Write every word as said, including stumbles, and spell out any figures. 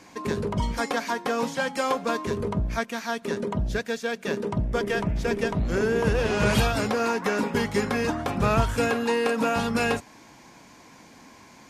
حكى حكى وشكى وبكى حكى حكى شكى شكى بكى شكى انا انا قلبي كبير ما اخلي مهما